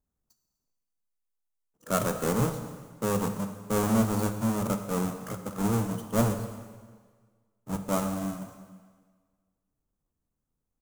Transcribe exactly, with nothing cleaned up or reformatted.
carreteros, pero podemos hacer como recorridos virtuales, lo cual